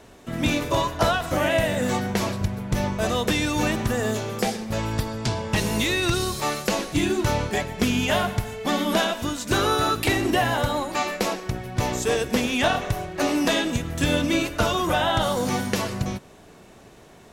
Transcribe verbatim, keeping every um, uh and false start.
Me for a friend, and I'll be a witness. And you, you picked me up when life was looking down. Set me up.